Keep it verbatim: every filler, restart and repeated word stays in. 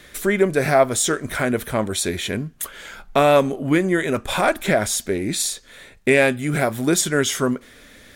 freedom to have a certain kind of conversation. Um, when you're in a podcast space and you have listeners from